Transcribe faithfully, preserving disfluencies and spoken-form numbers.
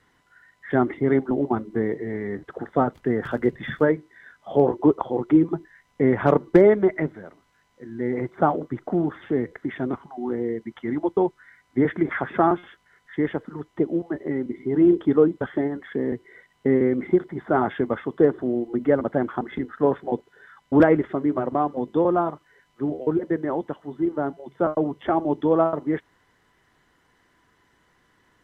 שהמחירים לאומן בתקופת חגי תשרי חורג, חורגים הרבה מעבר להיצע וביקוש כפי שאנחנו מכירים אותו, ויש לי חשש שיש אפילו תאום מחירים, כי לא ייתכן שמחיר טיסה שבשוטף הוא מגיע ל-מאתיים חמישים שלוש מאות, אולי לפעמים ארבע מאות דולר, והוא עולה במאות אחוזים והממוצע הוא תשע מאות דולר, ויש